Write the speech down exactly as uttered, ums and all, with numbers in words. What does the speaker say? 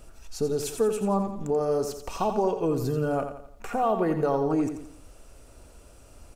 So this first one was Pablo Ozuna, probably the least